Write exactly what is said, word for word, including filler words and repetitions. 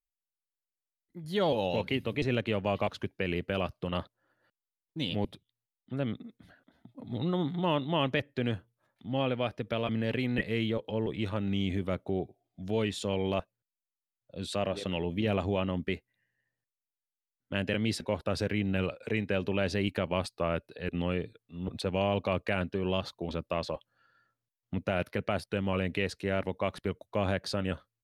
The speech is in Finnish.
Joo. Toki, toki silläkin on vaan kaksikymmentä peliä pelattuna. Niin. Mutta no, mä, oon, mä oon pettynyt. Maalivahtipelaaminen Rinne ei ole ollut ihan niin hyvä kuin voisi olla. Saras on ollut vielä huonompi. Mä en tiedä, missä kohtaa se Rinnel, Rinteellä tulee se ikä vastaan, että et se vaan alkaa kääntyä laskuun se taso. Mutta tällä hetkellä päästöjen maalien keskiarvo kaksi pilkku kahdeksan ja